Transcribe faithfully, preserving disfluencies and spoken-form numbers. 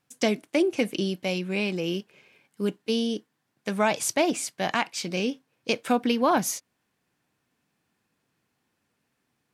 don't think of eBay really would be the right space, but actually it probably was.